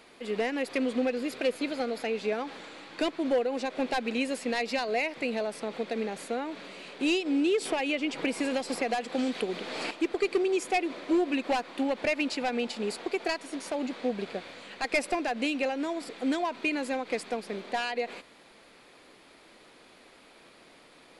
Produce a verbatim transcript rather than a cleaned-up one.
Né? Nós temos números expressivos na nossa região. Campo Mourão já contabiliza sinais de alerta em relação à contaminação. E nisso aí a gente precisa da sociedade como um todo. E por que que o Ministério Público atua preventivamente nisso? Porque trata-se de saúde pública. A questão da dengue, ela não, não apenas é uma questão sanitária,